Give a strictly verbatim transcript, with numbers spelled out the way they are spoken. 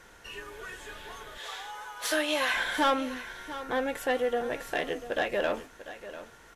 So yeah, um, I'm excited, I'm excited, but I gotta, but I gotta.